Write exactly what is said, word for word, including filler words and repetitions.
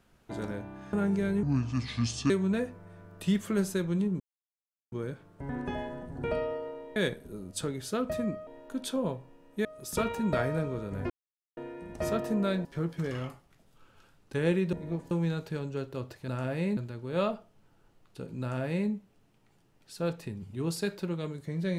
잖아요. 한 게 아니고 이제 지 세븐에 D 플랫 세븐이 뭐예요? 예, 저기 살틴 그쵸? 예, 살틴 나인 한 거잖아요. 살틴 나인 별표예요. 대리도 이거 도미넌트 연주할 때 어떻게 나인 한다고요? 저 나인, 살틴 요 세트로 가면 굉장히